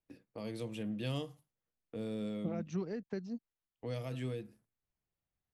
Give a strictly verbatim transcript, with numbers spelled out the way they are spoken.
par exemple, j'aime bien. Euh, Radiohead, t'as dit? ouais, Radiohead.